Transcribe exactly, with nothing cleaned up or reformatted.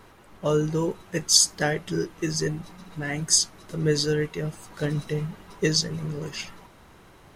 Although its title is in Manx, the majority of content is in English.